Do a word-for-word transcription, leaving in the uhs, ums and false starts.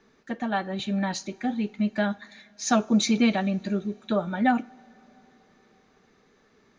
Català de Gimnàstica Rítmica se'l considera l'introductor a Mallorca.